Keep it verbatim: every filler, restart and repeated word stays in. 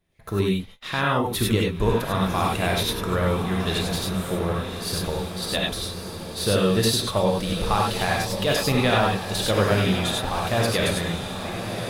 How to get booked on podcasts to grow your business in four simple steps. So this is called the Podcast Guesting Guide. Discover how to use podcast guesting